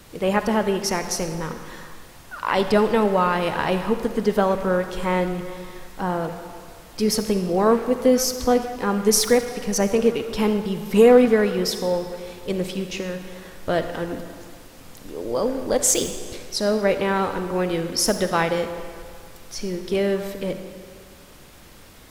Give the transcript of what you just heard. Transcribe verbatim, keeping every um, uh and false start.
They have to have the exact same amount. I don't know why. I hope that the developer can uh, do something more with this plug, um, this script, because I think it, it can be very, very useful in the future. But um, well, let's see. So right now I'm going to subdivide it to give it